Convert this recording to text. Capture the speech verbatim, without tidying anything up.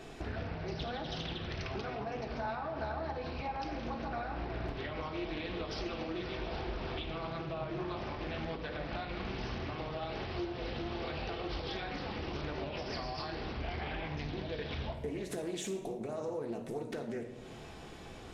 Esto es una mujer en estado, nada, de que ahora no importa nada. Llegamos aquí pidiendo asilo político y no nos han dado ayuda, no tenemos de rentarnos, no nos dan un estado social donde podemos trabajar, no tenemos ningún derecho. En este aviso colgado en la puerta de